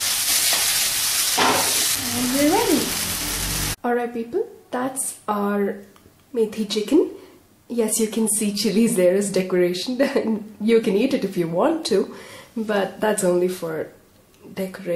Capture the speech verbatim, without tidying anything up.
And we're ready. Alright people, that's our methi chicken. Yes, you can see chilies there as decoration. You can eat it if you want to, but that's only for decoration.